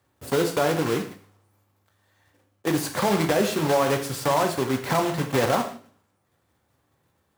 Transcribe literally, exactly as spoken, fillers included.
first day of the week. It is a congregation-wide exercise where we come together